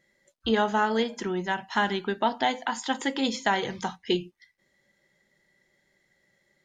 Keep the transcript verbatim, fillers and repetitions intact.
I ofalu drwy ddarparu gwybodaeth a strategaethau ymdopi.